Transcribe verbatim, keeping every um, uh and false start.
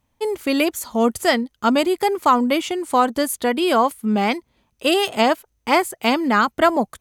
Phillips Hodson American foundation for the study of main A F S એમના પ્રમુખ